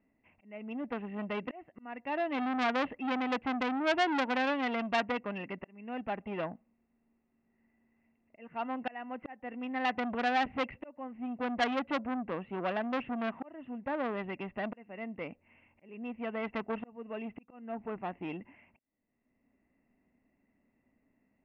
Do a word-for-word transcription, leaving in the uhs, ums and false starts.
En el minuto sesenta y tres marcaron el uno a dos y en el ochenta y nueve lograron el empate con el que terminó el partido. El Jamón Calamocha termina la temporada sexto con cincuenta y ocho puntos, igualando su mejor resultado desde que está en preferente. El inicio de este curso futbolístico no fue fácil.